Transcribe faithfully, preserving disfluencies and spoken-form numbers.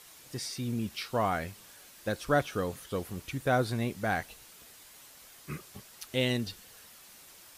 to see me try. That's retro, so from two thousand eight back. And